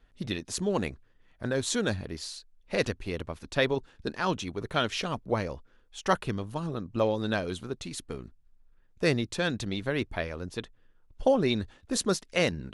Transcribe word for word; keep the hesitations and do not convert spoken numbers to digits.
He did it this morning, and no sooner had his head appeared above the table than Algy, with a kind of sharp wail, struck him a violent blow on the nose with a teaspoon. Then he turned to me very pale and said, "Pauline, this must end.